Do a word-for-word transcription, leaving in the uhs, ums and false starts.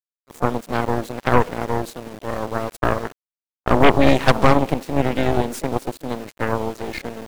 performance matters and how it matters and uh, why it's hard. Uh, what we have run and continue to do in single system image parallelization